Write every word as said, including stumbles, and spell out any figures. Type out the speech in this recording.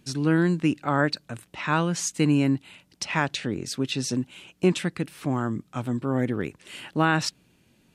learned the art of Palestinian tatries, which is an intricate form of embroidery. Last